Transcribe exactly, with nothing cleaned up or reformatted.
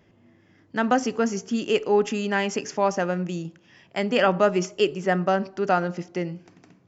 number sequence is T eight O three nine six four seven V and date of birth is eight December two thousand fifteen